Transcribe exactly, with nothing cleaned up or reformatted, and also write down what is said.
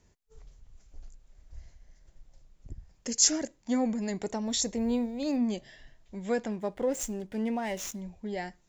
ты черт ебаный потому что ты не винни в этом вопросе не понимаешь нихуя